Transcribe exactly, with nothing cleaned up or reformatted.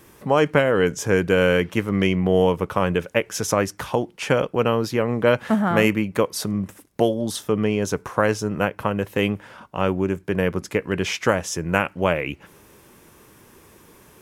My parents had uh, given me more of a kind of exercise culture when I was younger. Uh-huh. Maybe got some balls for me as a present, that kind of thing. I would have been able to get rid of stress in that way.